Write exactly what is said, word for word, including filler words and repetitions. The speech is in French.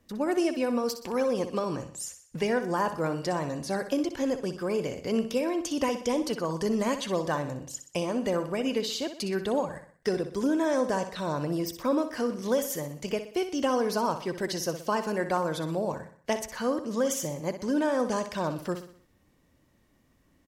worthy of your most brilliant moments. Their lab-grown diamonds are independently graded and guaranteed identical to natural diamonds, and they're ready to ship to your door. Go to Blue Nile dot com and use promo code LISTEN to get fifty dollars off your purchase of five hundred dollars or more. That's code LISTEN at Blue Nile dot com for